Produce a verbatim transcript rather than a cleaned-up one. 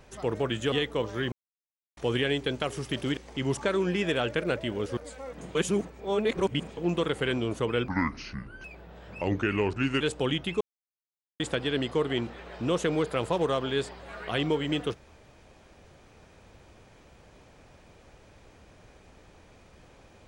por Boris Johnson podrían intentar sustituir y buscar un líder alternativo en su, en su segundo referéndum sobre el Brexit. Aunque los líderes políticos, Jeremy Corbyn, no se muestran favorables, hay movimientos